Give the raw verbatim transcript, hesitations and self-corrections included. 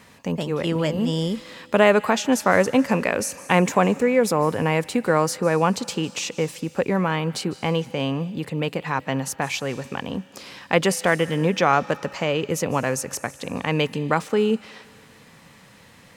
Thank, Thank you, Whitney. you, Whitney. But I have a question as far as income goes. I am twenty-three years old, and I have two girls who I want to teach. If you put your mind to anything, you can make it happen, especially with money. I just started a new job, but the pay isn't what I was expecting. I'm making roughly